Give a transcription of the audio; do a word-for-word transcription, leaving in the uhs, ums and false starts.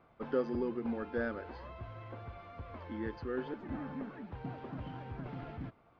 but does a little bit more damage. E X version.